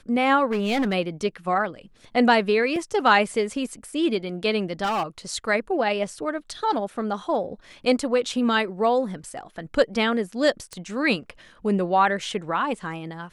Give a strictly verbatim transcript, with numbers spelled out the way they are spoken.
now reanimated Dick Varley, and by various devices he succeeded in getting the dog to scrape away a sort of tunnel from the hole into which he might roll himself and put down his lips to drink when the water should rise high enough.